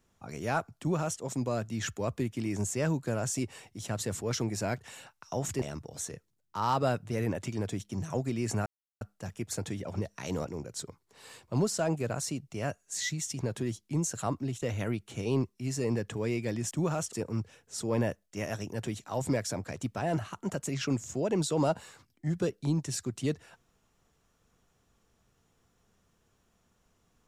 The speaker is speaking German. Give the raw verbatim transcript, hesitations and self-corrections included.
Ja, du hast offenbar die Sportbild gelesen. Serhou Guirassy, ich habe es ja vorher schon gesagt, auf den Bayern-Bosse. Aber wer den Artikel natürlich genau gelesen hat, da gibt es natürlich auch eine Einordnung dazu. Man muss sagen, Guirassy, der schießt sich natürlich ins Rampenlicht. Der Harry Kane ist er in der Torjägerliste. Du hast und so einer, der erregt natürlich Aufmerksamkeit. Die Bayern hatten tatsächlich schon vor dem Sommer über ihn diskutiert.